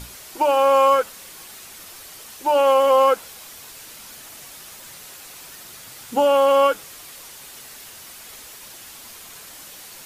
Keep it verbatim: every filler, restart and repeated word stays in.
What? What? What?